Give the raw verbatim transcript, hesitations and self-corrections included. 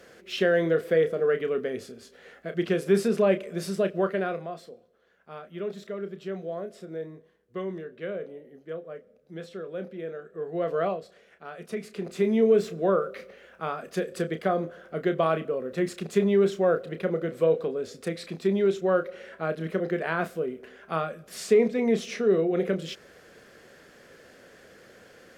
sharing their faith on a regular basis. Uh, because this is like this is like working out a muscle. Uh, you don't just go to the gym once and then boom, you're good. You're built like Mister Olympian or, or whoever else. Uh, it takes continuous work uh, to, to become a good bodybuilder. It takes continuous work to become a good vocalist. It takes continuous work uh, to become a good athlete. Uh, same thing is true when it comes to